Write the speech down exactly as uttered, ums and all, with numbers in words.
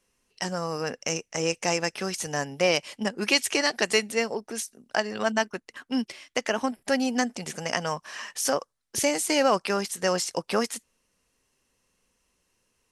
あの、え、英会話教室なんで、な、受付なんか全然置くす、あれはなくて、うん。だから本当に、なんていうんですかね、あの、そう、先生はお教室でおし、お教室